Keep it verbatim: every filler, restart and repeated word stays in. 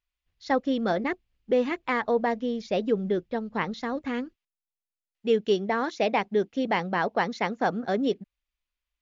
Sau khi mở nắp, bê hát a Obagi sẽ dùng được trong khoảng sáu tháng. Điều kiện đó sẽ đạt được khi bạn bảo quản sản phẩm ở nhiệt